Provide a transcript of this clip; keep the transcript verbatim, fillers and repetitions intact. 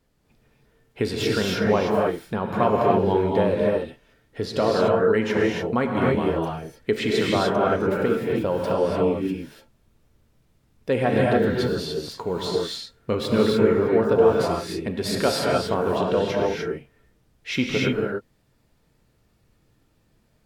His estranged wife, now probably long dead. His daughter, Rachel, might be alive, if she survived whatever fate befell Tel Aviv. They had their differences, of course, most notably her orthodoxy and disgust at her father's adultery. She put her